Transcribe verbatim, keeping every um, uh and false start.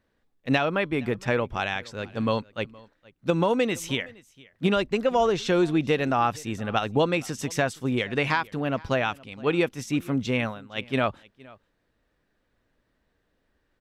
And that might be a good title pod, actually. Like the moment, like the moment is here. You know, like think of all the shows we did in the off season about like what makes a successful year. Do they have to win a playoff game? What do you have to see from Jalen? Like, you know,